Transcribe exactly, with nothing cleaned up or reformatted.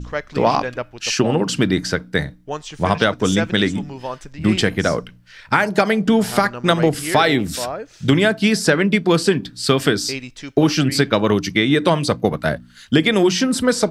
तो आप show notes में देख सकते हैं, वहां पे आपको लिंक मिलेगी, do check it out. And coming to fact number five, दुनिया की सेवेंटी परसेंट सरफेस ओशन से कवर हो चुकी है, ये तो हम सबको पता है, लेकिन ओशंस में